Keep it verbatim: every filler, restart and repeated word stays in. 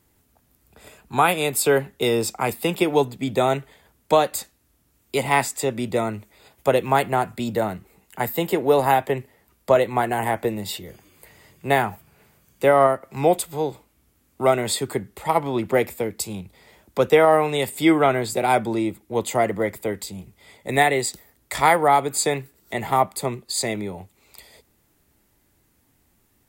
My answer is I think it will be done, but it has to be done, but it might not be done. I think it will happen, but it might not happen this year. Now, there are multiple runners who could probably break thirteen, but there are only a few runners that I believe will try to break thirteen, and that is Kai Robinson and Hampton Samuel.